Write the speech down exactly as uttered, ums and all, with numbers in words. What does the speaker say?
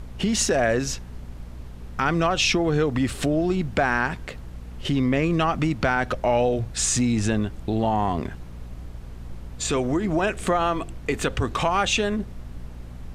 He says, I'm not sure he'll be fully back. He may not be back all season long. So we went from it's a precaution